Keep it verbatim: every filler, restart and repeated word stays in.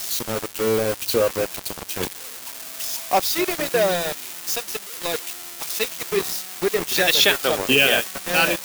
Somehow the left to our reputable tape. I've seen him in uh, something like, I think it was William Shatner. Shatner one. Yeah, yeah. yeah. That is